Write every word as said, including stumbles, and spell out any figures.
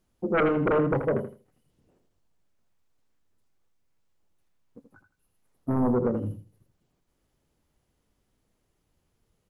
Un pregunta fuerte. No, no, no.